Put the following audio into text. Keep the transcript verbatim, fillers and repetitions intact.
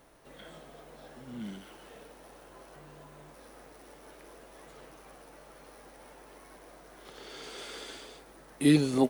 Hmm. إذ